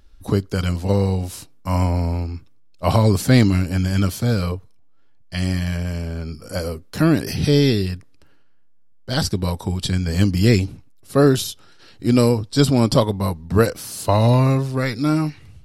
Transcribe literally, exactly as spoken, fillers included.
quick that involve um, a Hall of Famer in the N F L and a current head basketball coach in the N B A. First, you know, just want to talk about Brett Favre right now.